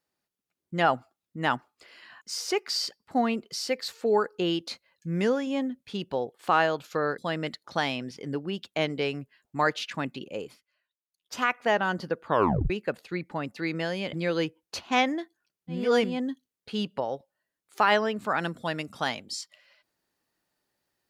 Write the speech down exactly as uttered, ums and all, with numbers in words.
No, no. six point six four eight million people filed for employment claims in the week ending March twenty-eighth. Tack that onto the prior week of three point three million, nearly ten million people filing for unemployment claims.